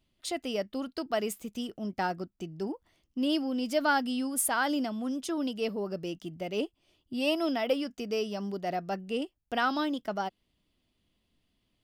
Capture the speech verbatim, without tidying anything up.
ಕ್ಷತೆಯ ತುರ್ತು ಪರಿಸ್ಥಿತಿ ಉಂಟಾಗುತ್ತಿದ್ದು, ನೀವು ನಿಜವಾಗಿಯೂ ಸಾಲಿನ ಮುಂಚೂಣಿಗೆ ಹೋಗಬೇಕಿದ್ದರೆ, ಏನು ನಡೆಯುತ್ತಿದೆ ಎಂಬುದರ ಬಗ್ಗೆ ಪ್ರಾಮಾಣಿಕವಾಗಿ